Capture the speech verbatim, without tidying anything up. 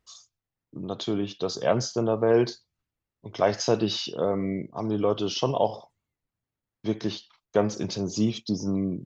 natürlich das Ernste in der Welt. Und gleichzeitig ähm, haben die Leute schon auch wirklich ganz intensiv diesen